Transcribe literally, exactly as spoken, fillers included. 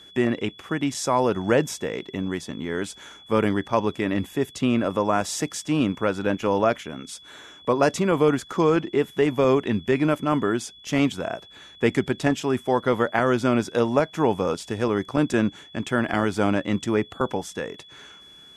been a pretty solid red state in recent years, voting Republican in fifteen of the last sixteen presidential elections. But Latino voters could, if they vote in big enough numbers, change that. They could potentially fork over Arizona's electoral votes to Hillary Clinton and turn Arizona into a purple state.